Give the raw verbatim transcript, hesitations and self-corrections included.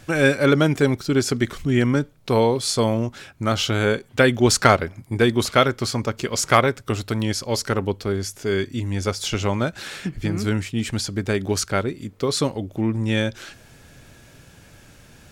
Elementem, który sobie knujemy, to są nasze dajgłoskary. Dajgłoskary to są takie Oscary, tylko że to nie jest Oscar, bo to jest imię zastrzeżone, mhm. więc wymyśliliśmy sobie dajgłoskary i to są ogólnie